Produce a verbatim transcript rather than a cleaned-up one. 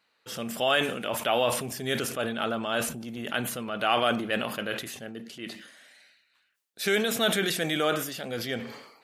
schon freuen und auf Dauer funktioniert das bei den allermeisten. Die, die ein, zwei Mal da waren, die werden auch relativ schnell Mitglied. Schön ist natürlich, wenn die Leute sich engagieren.